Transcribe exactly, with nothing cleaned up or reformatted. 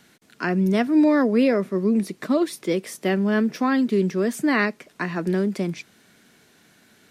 I'm never more aware of a room's acoustics than when I'm trying to enjoy a snack I have no intention